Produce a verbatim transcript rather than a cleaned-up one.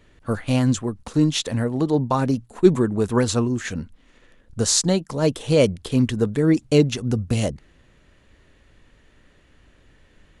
Her hands were clenched and her little body quivered with resolution. The snake-like head came to the very edge of the bed.